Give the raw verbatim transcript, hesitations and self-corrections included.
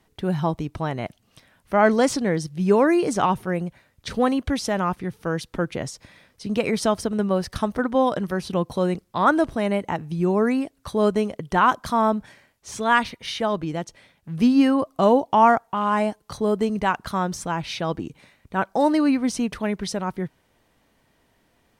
to a healthy planet. For our listeners, Vuori is offering twenty percent off your first purchase. So you can get yourself some of the most comfortable and versatile clothing on the planet at vuoriclothing.com slash Shelby. That's V-U-O-R-I clothing.com slash Shelby. Not only will you receive twenty percent off your